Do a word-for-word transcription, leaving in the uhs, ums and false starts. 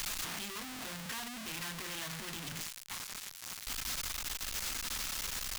con cada integrante de las jurídicas.